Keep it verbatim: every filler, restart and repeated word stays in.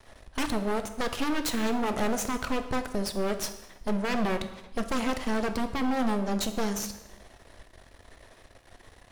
Afterward, there came a time when Alice recalled back those words, and wondered if they had held a deeper meaning than she guessed.